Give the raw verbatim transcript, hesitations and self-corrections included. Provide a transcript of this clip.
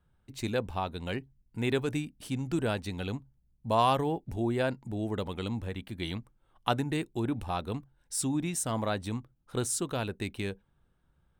ചില ഭാഗങ്ങൾ നിരവധി ഹിന്ദു രാജ്യങ്ങളും ബാറോ ഭൂയാൻ ഭൂവുടമകളും ഭരിക്കുകയും അതിന്റെ ഒരു ഭാഗം സൂരി സാമ്രാജ്യം ഹ്രസ്വകാലത്തേക്ക്